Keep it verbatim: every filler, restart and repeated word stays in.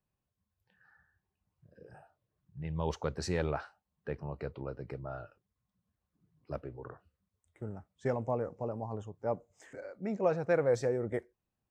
niin mä uskon, että siellä teknologia tulee tekemään läpimurron. Kyllä, siellä on paljon, paljon mahdollisuutta. Ja minkälaisia terveisiä, Jyrki,